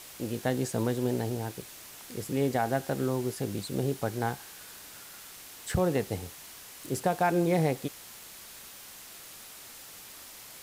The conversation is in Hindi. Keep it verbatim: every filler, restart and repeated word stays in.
गीता जी समझ में नहीं आती, इसलिए ज़्यादातर लोग उसे बीच में ही पढ़ना छोड़ देते हैं। इसका कारण यह है कि